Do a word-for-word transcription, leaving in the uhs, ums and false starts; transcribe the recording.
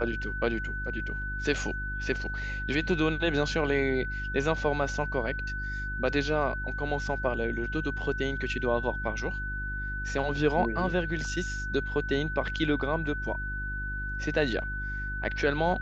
Pas du tout, pas du tout, pas du tout. C'est faux, c'est faux. Je vais te donner bien sûr les, les informations correctes. Bah déjà, en commençant par le, le taux de protéines que tu dois avoir par jour, c'est environ un Oui. virgule six de protéines par kilogramme de poids. C'est-à-dire, actuellement,